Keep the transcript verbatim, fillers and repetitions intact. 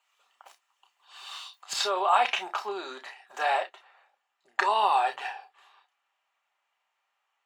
So I conclude that God